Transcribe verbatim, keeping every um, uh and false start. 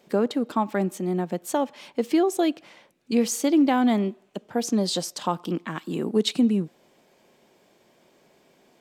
go to a conference in and of itself, it feels like you're sitting down and the person is just talking at you, which can be